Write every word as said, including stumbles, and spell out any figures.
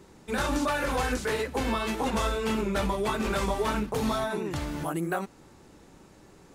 Number one pe umang umang, number one number one umang, morning num